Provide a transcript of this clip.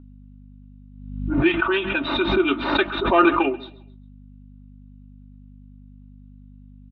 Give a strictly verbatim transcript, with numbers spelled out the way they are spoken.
The decree consisted of six articles.